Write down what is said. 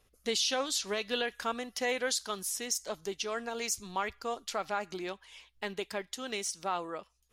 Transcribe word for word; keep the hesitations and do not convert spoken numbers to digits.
The show's regular commentators consist of the journalist Marco Travaglio and the cartoonist Vauro.